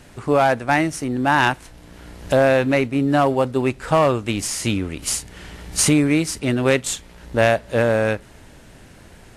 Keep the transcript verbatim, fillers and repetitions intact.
who are advanced in math uh, maybe know what do we call these series. Series in which the uh,